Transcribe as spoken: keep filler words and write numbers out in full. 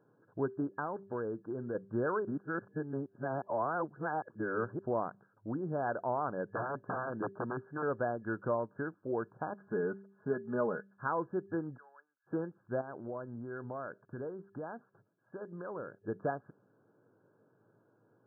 With the outbreak in the dairy oil factor flux, we had on at that time the Commissioner of Agriculture for Texas, Sid Miller. How's it been going since that one-year mark? Today's guest, Sid Miller, the Texas